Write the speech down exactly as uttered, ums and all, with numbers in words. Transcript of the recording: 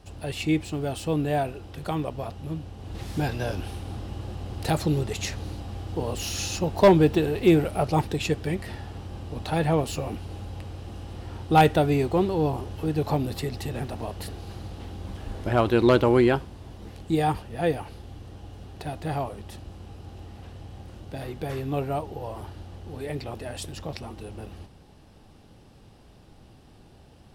Et skip som var så nær til gamla baden, men uh, det funnet det ikke. Og så kom vi til Atlantic Shipping, og der har vi så leita vi igjen, og, og vi kom til til enda baden. Hva har du leita vi, ja? Ja, ja, ja. Det, det har vi. Både, både i Norra og, og i England, i Skottland, men